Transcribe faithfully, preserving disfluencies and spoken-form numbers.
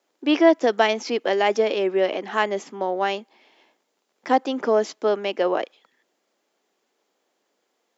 Bigger turbines sweep a larger area and harness more wind, cutting costs per megawatt.